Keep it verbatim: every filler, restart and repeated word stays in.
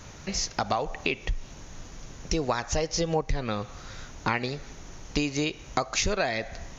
About it. ते वाचायचे मोठ्यानं आणि ते जे अक्षर आहेत